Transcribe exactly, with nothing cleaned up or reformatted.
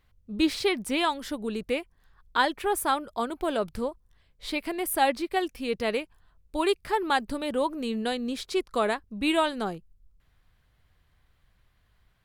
বিশ্বের যে অংশগুলিতে আল্ট্রাসাউন্ড অনুপলব্ধ, সেখানে সার্জিক্যাল থিয়েটারে পরীক্ষার মাধ্যমে রোগ নির্ণয় নিশ্চিত করা বিরল নয়।